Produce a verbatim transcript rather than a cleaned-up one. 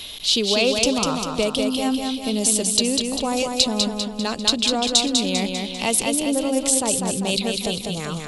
She waved him off, begging him in a subdued, quiet tone not to draw too near, as any little excitement made her faint now.